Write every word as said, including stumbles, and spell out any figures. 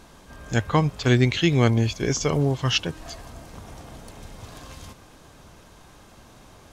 Ja, kommt, Telly, den kriegen wir nicht. Der ist da irgendwo versteckt.